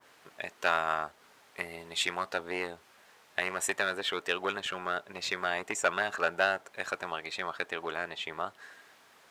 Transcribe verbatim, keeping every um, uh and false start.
את הנשימות אוויר, האם עשיתם איזשהו תרגול נשימה, נשימה, הייתי שמח לדעת איך אתם מרגישים אחרי תרגולי הנשימה.